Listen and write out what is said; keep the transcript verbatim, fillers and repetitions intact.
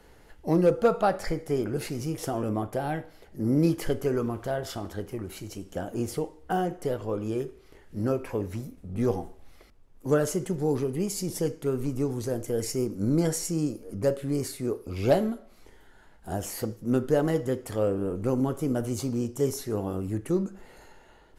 On ne peut pas traiter le physique sans le mental, ni traiter le mental sans traiter le physique. Hein. Ils sont interreliés notre vie durant. Voilà, c'est tout pour aujourd'hui. Si cette vidéo vous a intéressé, merci d'appuyer sur j'aime. Ça me permet d'être, d'augmenter ma visibilité sur YouTube.